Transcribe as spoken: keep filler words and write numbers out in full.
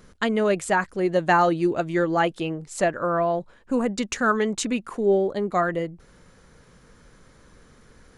"I know exactly the value of your liking," said Earl, who had determined to be cool and guarded.